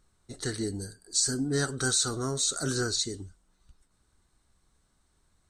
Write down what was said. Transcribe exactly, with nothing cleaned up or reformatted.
Italienne, sa mère d'ascendance alsacienne.